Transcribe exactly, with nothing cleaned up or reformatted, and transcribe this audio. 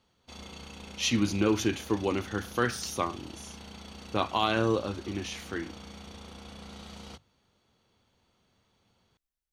She was noted for one of her first songs, The Isle of Innisfree.